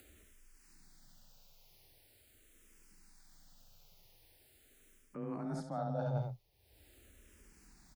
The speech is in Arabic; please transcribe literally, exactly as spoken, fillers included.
اه انا اسمع عنها.